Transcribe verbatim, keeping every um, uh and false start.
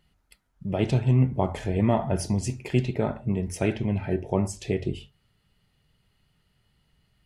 Weiterhin war Krämer als Musikkritiker in den Zeitungen Heilbronns tätig.